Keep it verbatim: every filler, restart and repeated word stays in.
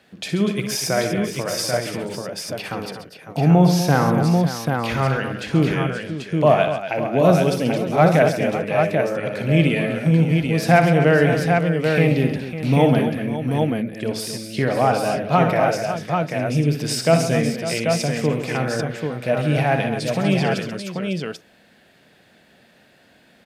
Too exciting for a sexual encounter. Almost sounds almost sounds counterintuitive. But I was listening to a podcast the other day where a comedian who was having a very having a very candid moment and moment. You'll hear a lot of that in podcast. And he was discussing a sexual encounter that he had in his twenties or twenties or